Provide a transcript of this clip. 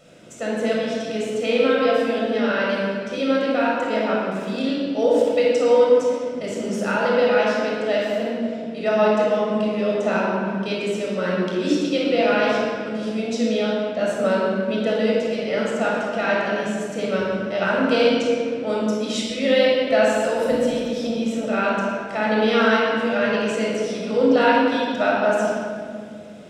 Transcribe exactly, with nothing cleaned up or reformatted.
Das ist ein sehr wichtiges Thema. Wir führen hier eine Themadebatte. Wir haben viel, oft betont, es muss alle Bereiche betreffen. Wie wir heute Morgen gehört haben, geht es hier um einen gewichtigen Bereich und ich wünsche mir, dass man mit der nötigen Ernsthaftigkeit an dieses Thema herangeht. Und ich spüre, dass es offensichtlich in diesem Rat keine Mehrheiten für eine gesetzliche Grundlage gibt, was ich